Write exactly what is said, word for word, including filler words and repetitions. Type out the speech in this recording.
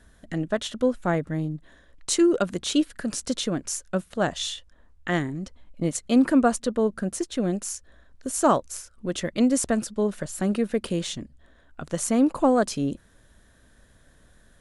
and vegetable fibrin, two of the chief constituents of flesh, and, in its incombustible constituents, the salts, which are indispensable for sanguification, of the same quality